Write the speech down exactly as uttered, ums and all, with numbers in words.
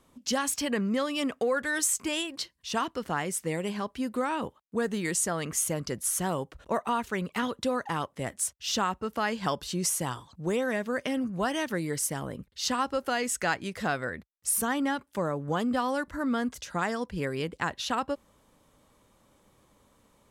Just hit a million orders stage? Shopify's there to help you grow. Whether you're selling scented soap or offering outdoor outfits, Shopify helps you sell. Wherever and whatever you're selling, Shopify's got you covered. Sign up for a one dollar per month trial period at Shopify.